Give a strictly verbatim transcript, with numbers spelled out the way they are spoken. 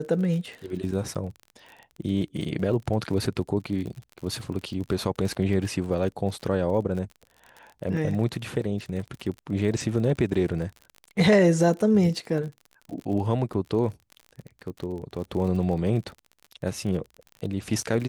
Exatamente. Civilização. E, e belo ponto que você tocou, que, que você falou que o pessoal pensa que o engenheiro civil vai lá e constrói a obra, né? É, é É, muito diferente, né? Porque o engenheiro civil não é pedreiro, né? é, exatamente, cara. O, o ramo que eu tô, que eu tô, tô atuando no momento, é assim, ó, ele fiscali-